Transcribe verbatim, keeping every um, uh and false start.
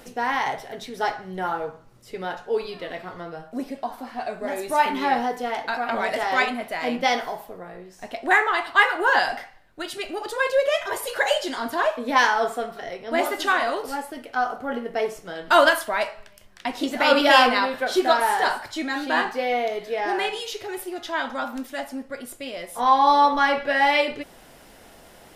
it's bad. And she was like, no, too much. Or you did, I can't remember. We could offer her a rose. Let's brighten her, her day. Uh, all right, let's day, brighten her day. And then offer Rose. Okay, where am I? I'm at work. Which means, what do I do again? I'm a secret agent, aren't I? Yeah, or something. And where's the, the child? Where's the, uh, probably the basement. Oh, that's right. I keep the baby oh, yeah, here now. She got stuck, do you remember? She did, yeah. Well, maybe you should come and see your child rather than flirting with Britney Spears. Oh, my baby.